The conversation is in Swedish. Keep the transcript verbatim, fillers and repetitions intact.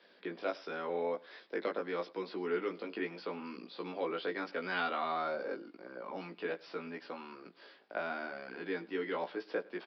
intresse, och det är klart att vi har sponsorer runt omkring som, som håller sig ganska nära eh, omkretsen liksom, eh, rent geografiskt sett